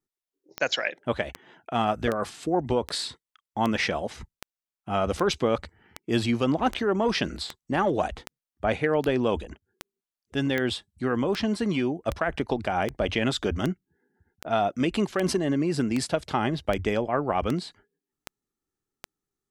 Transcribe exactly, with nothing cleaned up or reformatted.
That's right. Okay. Uh, there are four books on the shelf. Uh, the first book is You've Unlocked Your Emotions. Now What? By Harold A. Logan. Then there's Your Emotions and You, A Practical Guide by Janice Goodman. Uh, Making Friends and Enemies in These Tough Times by Dale R. Robbins.